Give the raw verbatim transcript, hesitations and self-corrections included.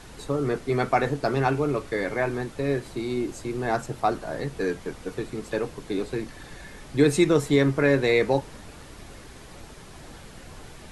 Eso me y me parece también algo en lo que realmente sí sí me hace falta, ¿eh? Te te te soy sincero, porque yo soy yo he sido siempre de bo